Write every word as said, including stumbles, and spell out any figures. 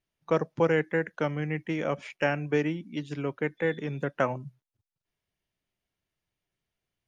The unincorporated community of Stanberry is located in the town.